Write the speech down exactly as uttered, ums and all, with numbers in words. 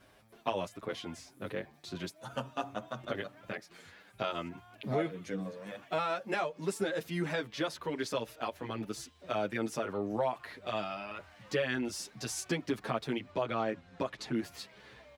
I'll ask the questions. Okay, so just okay. Thanks. Um, journalism, yeah. uh, now, listener, if you have just crawled yourself out from under the, uh, the underside of a rock, uh, Dan's distinctive, cartoony, bug-eyed, buck-toothed